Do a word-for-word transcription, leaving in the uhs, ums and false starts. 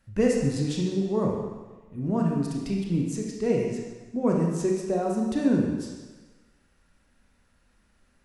best musician in the world, and one who was to teach me in six days more than six thousand tunes.